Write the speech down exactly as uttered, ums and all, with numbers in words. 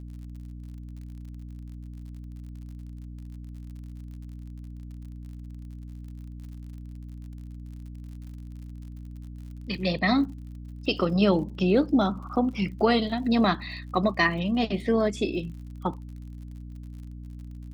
Đẹp đẹp á. Chị có nhiều ký ức mà không thể quên lắm, nhưng mà có một cái ngày xưa chị học